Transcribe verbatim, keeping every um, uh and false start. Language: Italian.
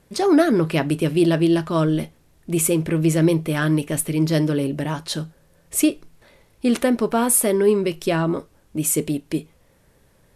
Già un anno che abiti a Villa Villa Colle, disse improvvisamente Annica stringendole il braccio. Sì, il tempo passa e noi invecchiamo, disse Pippi.